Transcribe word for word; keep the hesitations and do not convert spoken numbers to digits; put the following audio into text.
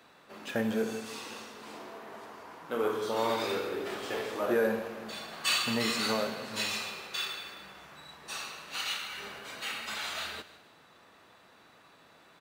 Change it. No, but it's on or it change light. Yeah. It needs to light. Yeah.